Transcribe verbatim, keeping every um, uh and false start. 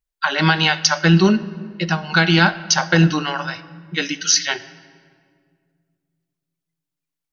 Alemania txapeldun eta Hungaria txapeldun orde gelditu ziren.